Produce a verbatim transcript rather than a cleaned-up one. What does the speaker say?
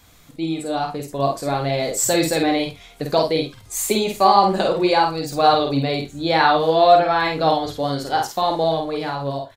These lapis blocks around here, so so many. They've got the seed farm that we have as well. We made, yeah, a lot of iron golem spawns, so let's farm more than we have. Well,